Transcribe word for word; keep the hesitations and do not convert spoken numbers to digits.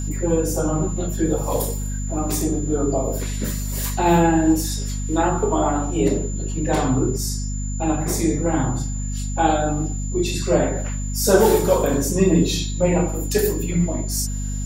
because um, I'm looking up through the hole and I'm seeing the blue above. And now I put my eye here, looking downwards, and I can see the ground, um, which is great. So what we've got then is an image made up of different viewpoints.